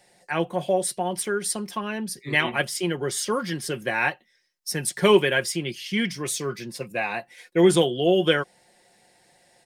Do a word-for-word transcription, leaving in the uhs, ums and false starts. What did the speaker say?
alcohol sponsors sometimes. Mm-hmm. Now I've seen a resurgence of that since COVID. I've seen a huge resurgence of that. There was a lull there